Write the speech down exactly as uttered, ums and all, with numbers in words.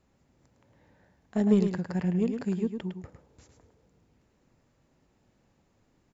амелька карамелька ютуб